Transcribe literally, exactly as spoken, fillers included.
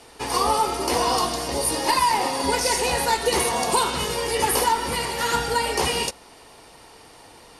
Hey, put your hands like this. Huh? Me, myself, and I blame me.